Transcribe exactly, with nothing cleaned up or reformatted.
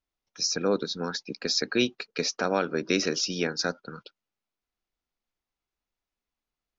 Loodusesse, loodusmaastikesse kõik, kes taval või teisel siia on sattunud.